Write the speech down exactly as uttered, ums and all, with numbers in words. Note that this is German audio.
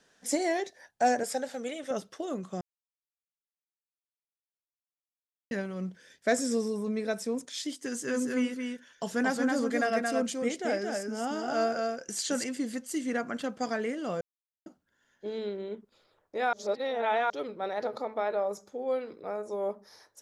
Erzählt, äh, dass seine Familie irgendwie aus Polen kommt und ich weiß nicht, so so so Migrationsgeschichte ist Ist irgendwie irgendwie, auch wenn auch das wenn das so wirklich so Generationen Generationen später später ist, ist, ne, ne, äh, ist schon ist irgendwie witzig, wie da manchmal parallel läuft. Mhm. Ja, das, ja, ja, stimmt. Meine Eltern kommen beide aus Polen, also